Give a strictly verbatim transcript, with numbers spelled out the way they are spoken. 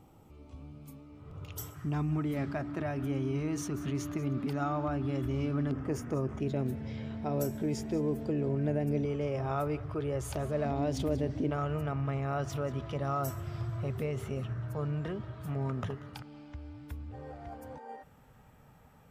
நம்முடைய கர்த்தராகிய இயேசு கிறிஸ்துவின் பிதாவாகிய தேவனுக்கு ஸ்தோத்திரம். அவர் கிறிஸ்துவுக்குள் உன்னதங்களிலே ஆவிக்குரிய சகல ஆசீர்வாதத்தினாலும் நம்மை ஆசீர்வதிக்கிறார். எபேசியர் ஒன்று மூன்று.